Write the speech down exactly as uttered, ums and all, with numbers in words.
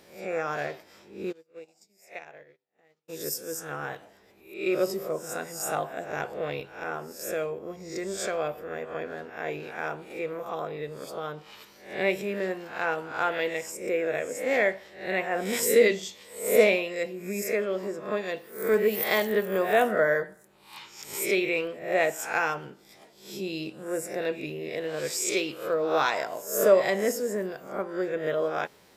chaotic. He was way too scattered, and he just was not able to focus on himself at that point. Um, so when he didn't show up for my appointment, I um, gave him a call and he didn't respond. And I came in um, on my next day that I was there, and I had a message saying that he rescheduled his appointment for the end of November, stating that um, he was going to be in another state for a while. So, and this was in probably the middle of October.